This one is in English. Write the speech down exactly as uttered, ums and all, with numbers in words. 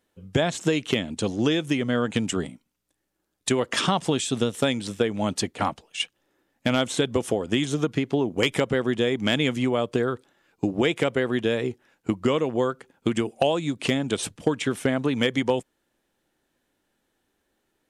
best they can to live the American dream, to accomplish the things that they want to accomplish. And I've said before, these are the people who wake up every day, many of you out there who wake up every day, who go to work, who do all you can to support your family, maybe both